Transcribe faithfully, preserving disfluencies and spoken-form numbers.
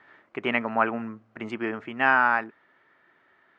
que tiene como algún principio y un final.